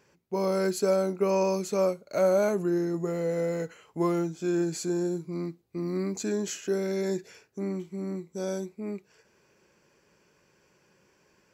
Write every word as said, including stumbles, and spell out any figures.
Boys and girls are everywhere. When she sings, mm, mm, she's strange. Mm, mm, mm, mm.